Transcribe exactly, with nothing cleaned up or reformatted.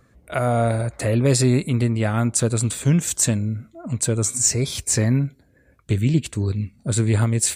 äh, teilweise in den Jahren zweitausendfünfzehn und zweitausendsechzehn bewilligt wurden. Also wir haben jetzt